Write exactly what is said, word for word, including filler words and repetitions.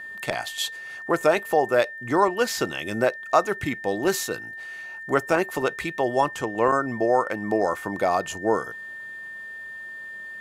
podcasts. We're thankful that you're listening and that other people listen. We're thankful that people want to learn more and more from God's Word.